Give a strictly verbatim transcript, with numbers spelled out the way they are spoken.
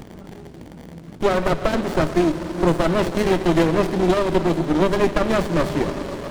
Η αναπάντηση αυτή, προφανώς κύριε, το γεγονός ότι μιλάω με τον Πρωθυπουργό δεν έχει καμιά σημασία.